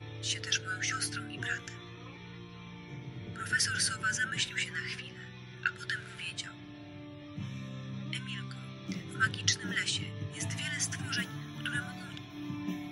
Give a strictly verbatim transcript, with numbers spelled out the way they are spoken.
się też moją siostrą i bratem. Profesor Sowa zamyślił się na chwilę, a potem powiedział: Emilko, w magicznym lesie jest wiele stworzeń, które mogą